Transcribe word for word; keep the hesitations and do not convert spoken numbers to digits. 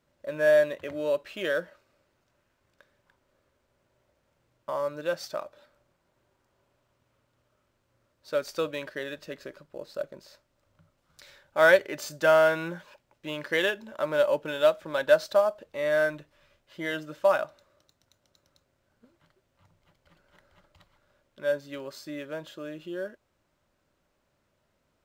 and then it will appear on the desktop. So it's still being created. It takes a couple of seconds. Alright, it's done being created. I'm going to open it up from my desktop, and here's the file. And as you will see eventually here,